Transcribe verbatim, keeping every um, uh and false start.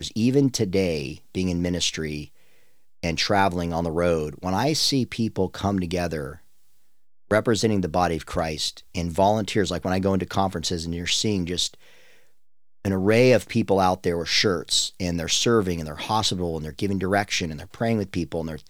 Even today, being in ministry and traveling on the road, when I see people come together representing the body of Christ and volunteers, like when I go into conferences and you're seeing just an array of people out there with shirts, and they're serving, and they're hospitable, and they're giving direction, and they're praying with people, and they're